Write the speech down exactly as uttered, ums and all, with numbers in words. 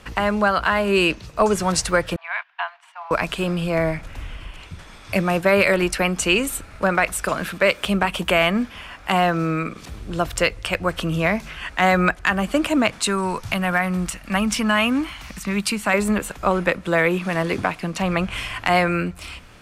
Um, well, I always wanted to work in Europe, and so I came here in my very early twenties, went back to Scotland for a bit, came back again, um, loved it, kept working here. Um, and I think I met Joe in around ninety-nine, it was maybe two thousand, it's all a bit blurry when I look back on timing. Um,